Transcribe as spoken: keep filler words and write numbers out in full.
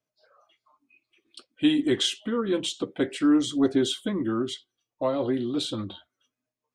He experienced the pictures with his fingers while he listened.